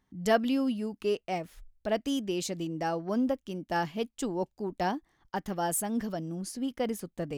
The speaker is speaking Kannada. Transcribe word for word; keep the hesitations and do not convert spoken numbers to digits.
ಡಬ್ಲ್ಯೂ ಯು ಕೆ ಎಫ್ ಪ್ರತಿ ದೇಶದಿಂದ ಒಂದಕ್ಕಿಂತ ಹೆಚ್ಚು ಒಕ್ಕೂಟ ಅಥವಾ ಸಂಘವನ್ನು ಸ್ವೀಕರಿಸುತ್ತದೆ.